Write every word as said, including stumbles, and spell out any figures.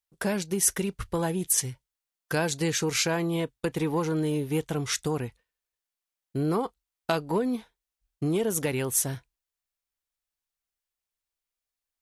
Каждый скрип половицы, каждое шуршание, потревоженные ветром шторы. Но огонь не разгорелся.